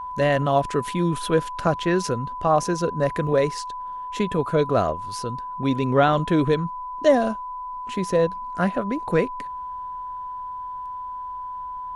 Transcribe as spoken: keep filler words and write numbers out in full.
Then, after a few swift touches and passes at neck and waist, she took her gloves, and, wheeling round to him, "There," she said, "I have been quick."